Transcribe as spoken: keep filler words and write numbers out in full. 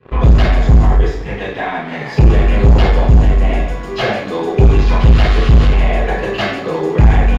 Jungle, always talking like a cat, like a Kango, riding